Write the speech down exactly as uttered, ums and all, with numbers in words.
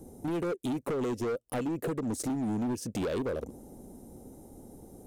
പിന്നീട് ഈ കോളേജ് അലിഗഡ് മുസ്ലിം യൂണിവേഴ്സിറ്റിയായി വളർന്നു.